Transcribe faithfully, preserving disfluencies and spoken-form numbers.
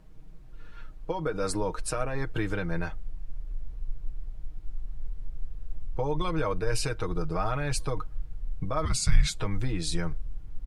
Pobjeda zlog cara je privremena. Poglavlja od desetog do dvanaestog bave se istom vizijom.